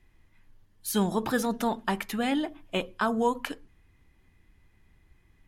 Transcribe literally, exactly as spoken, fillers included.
Son représentant actuel est Awok.